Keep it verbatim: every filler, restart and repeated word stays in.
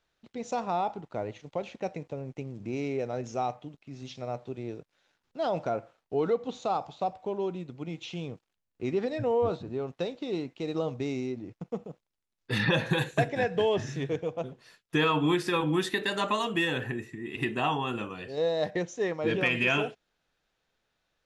Tem que pensar rápido, cara. A gente não pode ficar tentando entender, analisar tudo que existe na natureza. Não, cara. Olhou pro sapo, sapo colorido, bonitinho. Ele é venenoso, entendeu? Não tem que querer lamber ele. Não é que ele é doce. Tem alguns, tem alguns que até dá pra lamber e dá onda, mas É, eu sei, mas geralmente são, dependendo.